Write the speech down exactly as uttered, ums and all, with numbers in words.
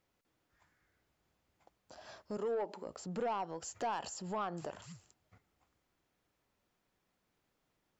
роблокс бравл старс вандер